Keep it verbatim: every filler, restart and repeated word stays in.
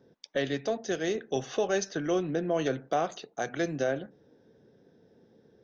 Elle est enterrée au Forest Lawn Memorial Park à Glendale.